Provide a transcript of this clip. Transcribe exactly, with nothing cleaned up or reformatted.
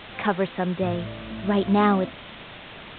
cover someday. Right now it's